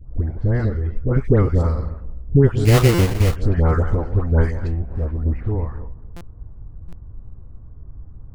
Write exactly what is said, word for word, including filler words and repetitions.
Insanity, but it goes on. Here's another interesting article from nineteen seventy-four.